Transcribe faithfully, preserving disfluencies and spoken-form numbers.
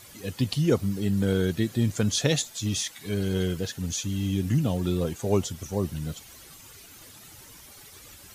at det giver dem en, det, det er en fantastisk, hvad skal man sige, lynafleder i forhold til befolkningen.